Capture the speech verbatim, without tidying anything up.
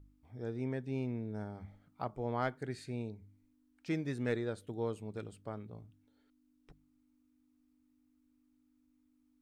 Δηλαδή με την απομάκρυση τσιν της μερίδας του κόσμου τέλος πάντων